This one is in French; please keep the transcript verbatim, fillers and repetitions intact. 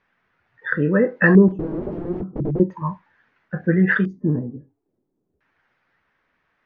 Freeway annonce une nouvelle marque de vêtements appelée Freestyle.